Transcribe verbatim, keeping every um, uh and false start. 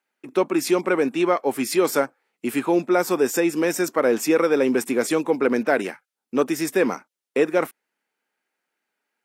dictó prisión preventiva oficiosa y fijó un plazo de seis meses para el cierre de la investigación complementaria. Notisistema, Edgar